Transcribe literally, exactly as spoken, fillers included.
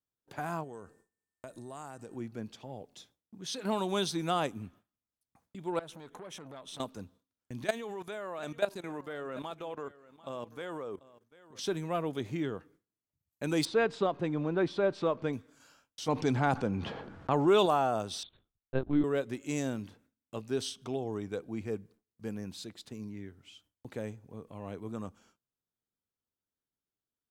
power, that lie that we've been taught. We're sitting here on a Wednesday night, and people ask me a question about something. And Daniel Rivera and Bethany Rivera and my daughter uh, Vero were sitting right over here. And they said something, and when they said something, something happened. I realized that we were at the end of this glory that we had been in sixteen years. Okay, well, all right, we're going to